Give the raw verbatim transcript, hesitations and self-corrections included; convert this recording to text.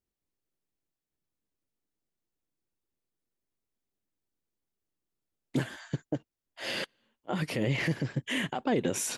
Okay. Ah, beides.